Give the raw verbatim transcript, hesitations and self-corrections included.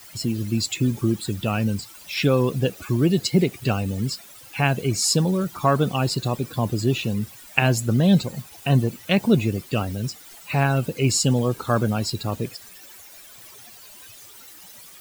see these two groups of diamonds, show that peridotitic diamonds have a similar carbon isotopic composition as the mantle, and that eclogitic diamonds have a similar carbon isotopic